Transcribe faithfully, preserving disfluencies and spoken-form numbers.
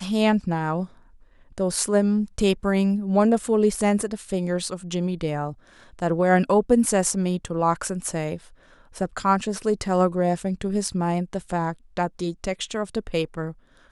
hand now, those slim, tapering, wonderfully sensitive fingers of Jimmie Dale that were an open sesame to locks and safe, subconsciously telegraphing to his mind the fact that the texture of the paper